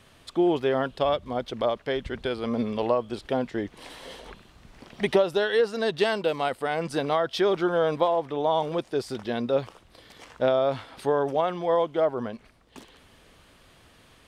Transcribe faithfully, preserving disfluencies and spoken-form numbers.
schools, they aren't taught much about patriotism and the love of this country. Because there is an agenda, my friends, and our children are involved along with this agenda uh, for one world government.